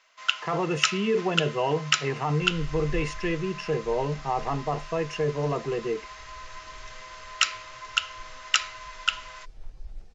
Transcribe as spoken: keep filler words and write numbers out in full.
Cafodd y sir weinyddol ei rhannu'n fwrdeistrefau trefol a rhanbarthau trefol a gwledig.